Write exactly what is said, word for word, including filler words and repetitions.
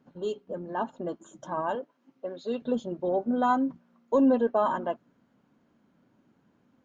liegt im Lafnitztal im südlichen Burgenland unmittelbar an der